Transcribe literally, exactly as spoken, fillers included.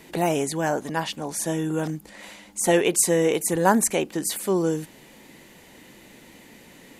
play as well at the National. So um, so it's a it's a landscape that's full of